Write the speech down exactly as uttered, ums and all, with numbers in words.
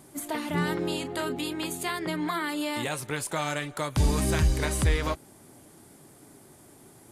В інстаграмі тобі місця немає. Я збрив скоренько вуса, красиво